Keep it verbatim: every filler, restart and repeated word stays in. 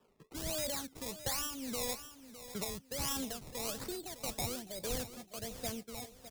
quieran, chupando, golpeándose, sin que te den derecho, por ejemplo.